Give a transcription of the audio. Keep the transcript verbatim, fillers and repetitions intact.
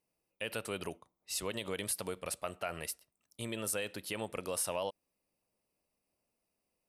Это твой друг. Сегодня говорим с тобой про спонтанность. Именно за эту тему проголосовало